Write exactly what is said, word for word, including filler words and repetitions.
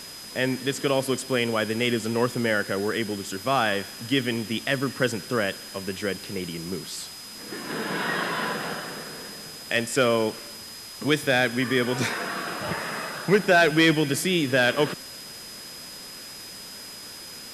And this could also explain why the natives in North America were able to survive, given the ever-present threat of the dread Canadian moose. And so, with that, we'd be able to, with that, we're able to see that, okay,